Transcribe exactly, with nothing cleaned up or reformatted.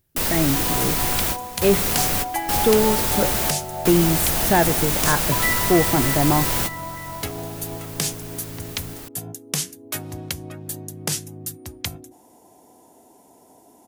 Thank you. If stores put these services at the forefront of their market,